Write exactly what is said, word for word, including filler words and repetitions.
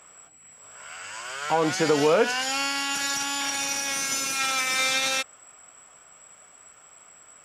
onto the wood.